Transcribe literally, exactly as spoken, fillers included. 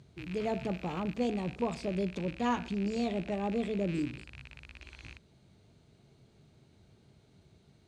della appena a forza di trottare finiere per avere da bere.